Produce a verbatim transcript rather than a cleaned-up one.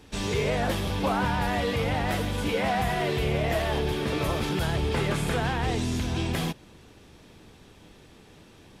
И полетели, нужно писать.